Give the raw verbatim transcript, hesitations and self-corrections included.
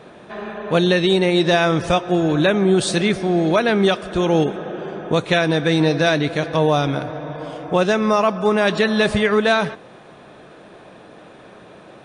والذين إذا أنفقوا لم يسرفوا ولم يقتروا وكان بين ذلك قواما. وذم ربنا جل في علاه